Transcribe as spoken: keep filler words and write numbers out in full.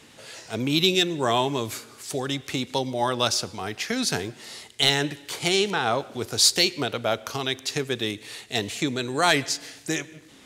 A meeting in Rome of forty people, more or less of my choosing, and came out with a statement about connectivity and human rights that